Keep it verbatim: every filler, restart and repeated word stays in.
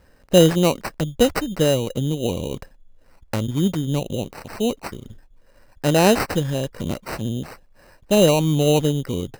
There's not a better girl in the world, and you do not want her fortune. And as to her connections, they are more than good.